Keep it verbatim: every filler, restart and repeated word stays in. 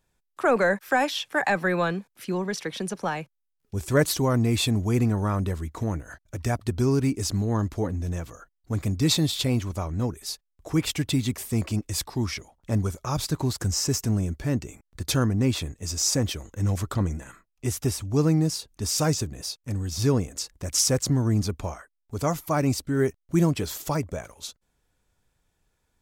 Kroger, fresh for everyone. Fuel restrictions apply. With threats to our nation waiting around every corner, adaptability is more important than ever. When conditions change without notice, quick strategic thinking is crucial. And with obstacles consistently impending, determination is essential in overcoming them. It's this willingness, decisiveness, and resilience that sets Marines apart. With our fighting spirit, we don't just fight battles.